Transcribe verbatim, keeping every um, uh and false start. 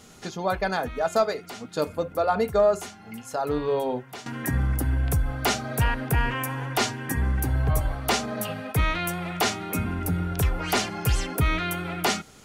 que suba al canal, ya sabéis. Mucho fútbol, amigos, un saludo.